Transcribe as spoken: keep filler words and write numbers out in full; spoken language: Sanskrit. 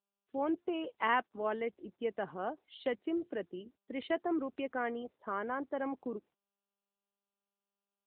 फोन्पे ऐप् वालेट् इत्यतः शचिं प्रति त्रिशतं रूप्यकाणि स्थानान्तरं कुरु।